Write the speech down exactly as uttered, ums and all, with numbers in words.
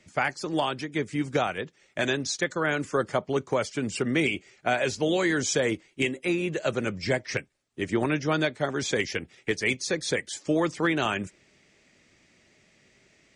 facts and logic if you've got it, and then stick around for a couple of questions from me, uh, as the lawyers say, in aid of an objection. If you want to join that conversation, it's eight six six, four three nine